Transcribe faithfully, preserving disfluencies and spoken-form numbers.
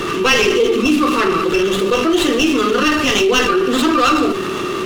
Vale, el mismo fármaco, pero nuestro cuerpo no es el mismo, no reacciona igual, no se ha probado